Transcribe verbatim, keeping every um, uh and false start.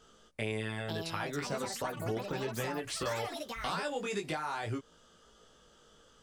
and the Tigers have a slight bullpen advantage, so I will be the guy who